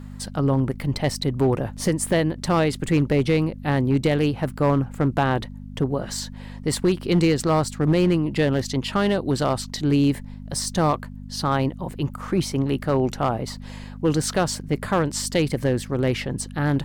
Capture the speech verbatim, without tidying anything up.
along the contested border. Since then, ties between Beijing and New Delhi have gone from bad to worse. This week, India's last remaining journalist in China was asked to leave, a stark sign of increasingly cold ties. We'll discuss the current state of those relations and